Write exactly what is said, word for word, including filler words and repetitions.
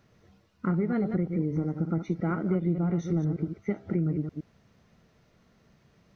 Aveva la pretesa, la capacità di arrivare sulla notizia prima di tutti.